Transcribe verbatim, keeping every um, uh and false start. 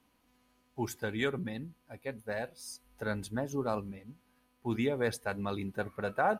Posteriorment, aquest vers, transmès oralment, podia haver estat malinterpretat